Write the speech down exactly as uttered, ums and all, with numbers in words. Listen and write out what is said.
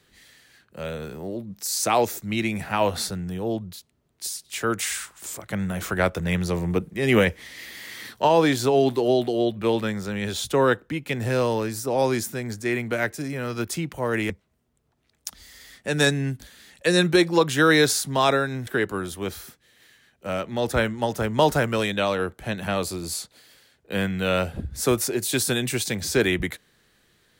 uh, old South Meeting House and the old church, fucking, I forgot the names of them, but anyway, all these old, old, old buildings. I mean, historic Beacon Hill, these, all these things dating back to, you know, the Tea Party. And then, and then big, luxurious, modern scrapers with uh, multi, multi, multi-million dollar penthouses. And uh, so it's it's just an interesting city because